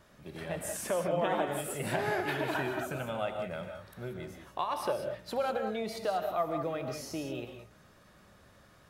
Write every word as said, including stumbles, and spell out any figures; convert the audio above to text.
video. That's so nuts. Yeah, you just do cinema like, you know, movies. Awesome. So what other new stuff are we going to see